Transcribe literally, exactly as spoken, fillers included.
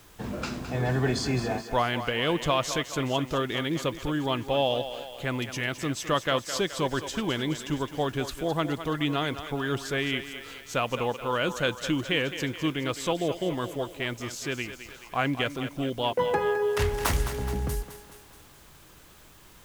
And everybody sees that. Brian Bayo tossed six and one-third innings of three-run ball. Kenley Jansen struck out six over two innings to record his four hundred thirty-ninth career save. Salvador Perez had two hits, including a solo homer for Kansas City. I'm Gethin Coolbaugh.